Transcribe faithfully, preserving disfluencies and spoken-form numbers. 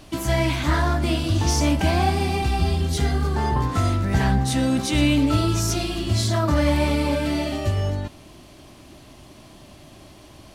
最好的献给主，让主居你心首位。